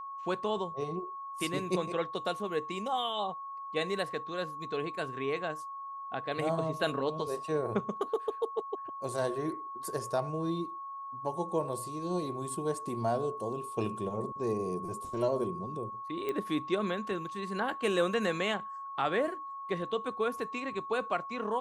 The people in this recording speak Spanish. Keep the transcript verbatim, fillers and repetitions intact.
Fue todo. ¿Eh? Tienen Sí. control total sobre ti. No, ya ni las criaturas mitológicas griegas. Acá en México sí No, están no, de rotos. hecho, o sea, yo- está muy poco conocido y muy subestimado todo el folclore de, de este lado del mundo. Sí, definitivamente. Muchos dicen, ah, que el león de Nemea. A ver, que se tope con este tigre que puede partir